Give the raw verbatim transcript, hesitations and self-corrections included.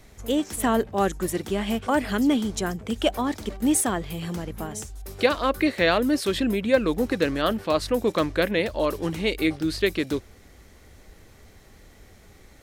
एक साल और गुजर गया है और हम नहीं जानते कि और कितने साल हैं हमारे पास। क्या आपके ख्याल में सोशल मीडिया लोगों के दरमियान फासलों को कम करने और उन्हें एक दूसरे के दुख